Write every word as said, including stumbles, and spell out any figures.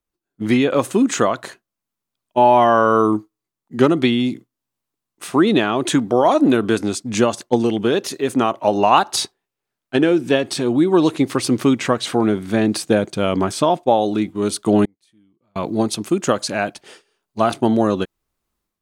via a food truck are going to be free now to broaden their business just a little bit, if not a lot. I know that uh, we were looking for some food trucks for an event that uh, my softball league was going to uh, want some food trucks at last Memorial Day.